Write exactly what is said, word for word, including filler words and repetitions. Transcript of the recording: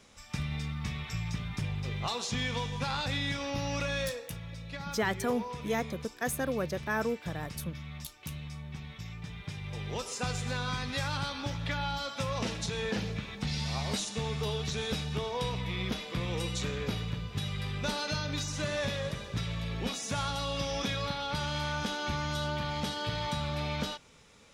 Jatau ya tafi ƙasar waje ƙaro karatu.